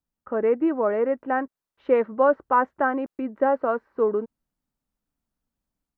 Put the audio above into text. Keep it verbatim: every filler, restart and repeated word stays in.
खरेदी वळेरेंतल्यान Chef Boss pasta आनी पिझ्झा सॉस सोडून